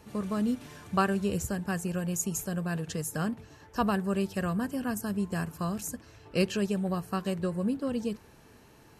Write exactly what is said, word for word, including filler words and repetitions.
قربانی برای استان پذیران سیستان و بلوچستان تبلور کرامت رضوی در فارس اجرای موفق دومین دوره